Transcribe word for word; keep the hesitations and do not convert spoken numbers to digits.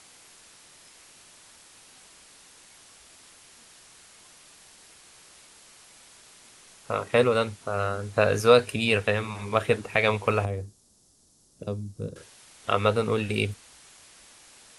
آه، حلو ده. انت انت ذوقك كبير، فاهم، واخد حاجة من كل حاجة. طب عامة قول لي ايه.